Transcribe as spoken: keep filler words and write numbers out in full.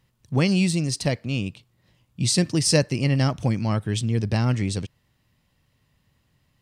When using this technique, you simply set the in and out point markers near the boundaries of a